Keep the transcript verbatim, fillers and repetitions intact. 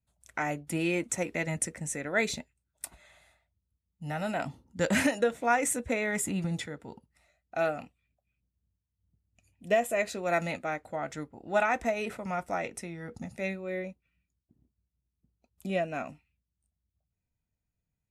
I did take that into consideration. No, no, no. The, the flights to Paris even tripled. Um, that's actually what I meant by quadruple. What I paid for my flight to Europe in February, yeah, no.